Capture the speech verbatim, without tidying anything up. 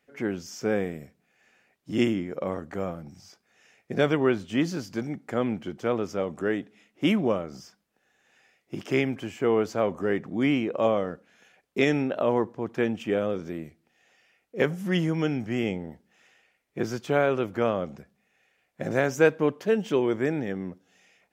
Scriptures say, ye are gods. In other words, Jesus didn't come to tell us how great he was. He came to show us how great we are in our potentiality. Every human being is a child of God and has that potential within him